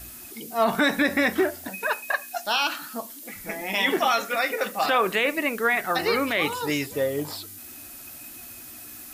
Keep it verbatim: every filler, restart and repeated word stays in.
Oh. Stop. Man. You paused it. I get a pause. So David and Grant are roommates pause. these days.